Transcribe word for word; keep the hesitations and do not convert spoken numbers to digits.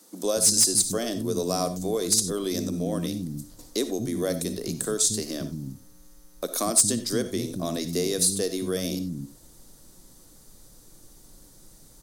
blesses his friend with a loud voice early in the morning, it will be reckoned a curse to him, a constant dripping on a day of steady rain.